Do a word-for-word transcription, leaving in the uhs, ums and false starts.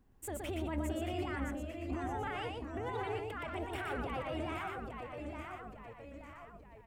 สืบพิมพ์วันนี้หรือยังรู้ไหมเรื่องนั้นกลายเป็นข่าวใหญ่ไปแล้ว